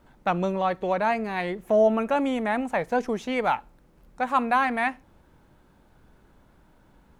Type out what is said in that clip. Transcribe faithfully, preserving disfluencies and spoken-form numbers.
แต่มึงลอยตัวได้ไงโฟมมันก็มีแม้มึงใส่เสื้อชูชีพอ่ะก็ทำได้ไหม